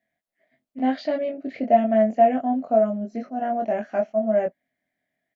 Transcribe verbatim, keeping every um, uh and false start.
نقشم این بود که در منظر عام کارآموزی کنم و در خفا مربی